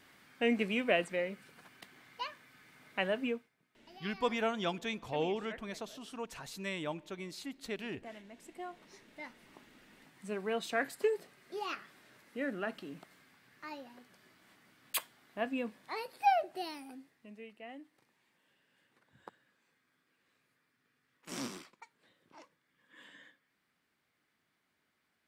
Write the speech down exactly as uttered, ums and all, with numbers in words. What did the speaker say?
I'm gonna give you raspberry. I love you. 율법이라는 영적인 거울을 통해서 스스로 자신의 영적인 실체를. That in Mexico? Yeah. Is it a real shark's tooth? Yeah. You're lucky. I like it. Love you. I do again. And do it again?